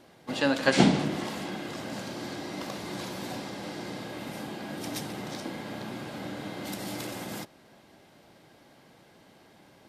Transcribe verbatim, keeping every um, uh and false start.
我们现在开始。